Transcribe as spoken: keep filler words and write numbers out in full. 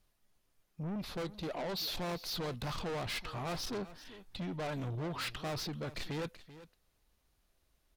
Nun folgt die Ausfahrt zur Dachauer Straße, die über eine Hochstraße überquert